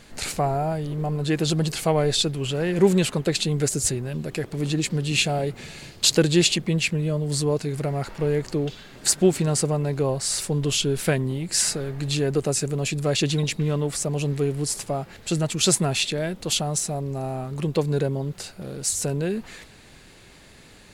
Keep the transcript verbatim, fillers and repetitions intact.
trwa i mam nadzieję też, że będzie trwała jeszcze dłużej, również w kontekście inwestycyjnym. Tak jak powiedzieliśmy dzisiaj, czterdzieści pięć milionów złotych w ramach projektu współfinansowanego z funduszy Feniks, gdzie dotacja wynosi dwadzieścia dziewięć milionów, samorząd województwa przeznaczył szesnaście, to szansa na gruntowny remont sceny.